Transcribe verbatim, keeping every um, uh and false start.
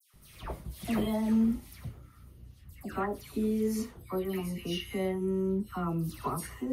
And then I got these organization um, boxes.